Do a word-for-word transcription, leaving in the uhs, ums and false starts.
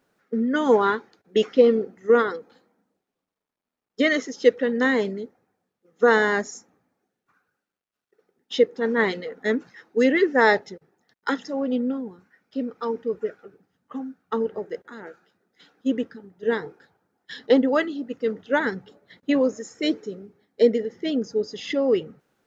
Noah became drunk. Genesis chapter nine, verse chapter nine. Um, we read that after when Noah came out of the come out of the ark, he became drunk. And when he became drunk, he was sitting and the things was showing.